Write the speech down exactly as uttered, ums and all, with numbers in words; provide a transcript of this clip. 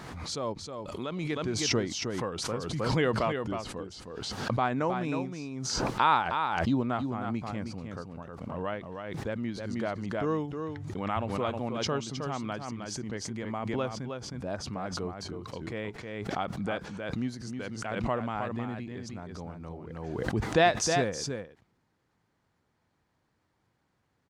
So, so uh, let me get, let this, me get straight this straight first. Let's first. be Let's clear, be clear about, about this first. first. By no By means, no means I, I, you will not you find will me canceling Kirk Franklin. Franklin. All right, all right. That music has got me through. through. When I don't when feel like going to church sometimes, and I just need to sit back and get my blessing. That's my go-to. Okay, okay. That that music is that part of my identity. It's not going nowhere. Nowhere. With that said.